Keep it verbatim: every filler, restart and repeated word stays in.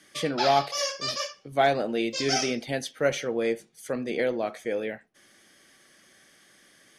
The station rocked violently due to the intense pressure wave from the airlock failure.